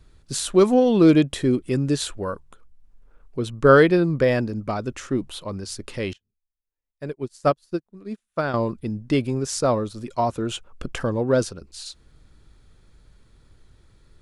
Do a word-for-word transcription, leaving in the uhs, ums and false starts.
The swivel alluded to in this work was buried and abandoned by the troops on this occasion, and it was subsequently found in digging the cellars of the author's paternal residence.